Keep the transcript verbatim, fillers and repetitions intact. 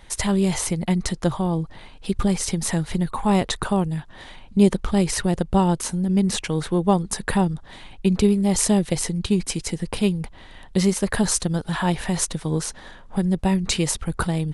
As Taliesin entered the hall, he placed himself in a quiet corner, near the place where the bards and the minstrels were wont to come, in doing their service and duty to the king, as is the custom at the high festivals, when the bounteous proclaim